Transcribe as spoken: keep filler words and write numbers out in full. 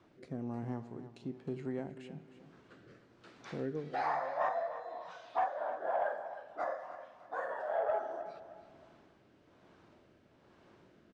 Camera in hand for you to keep his reaction. There he goes.